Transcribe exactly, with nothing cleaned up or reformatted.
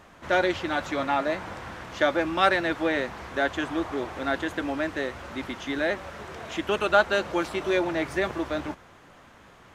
tare și naționale și avem mare nevoie de acest lucru în aceste momente dificile și totodată constituie un exemplu pentru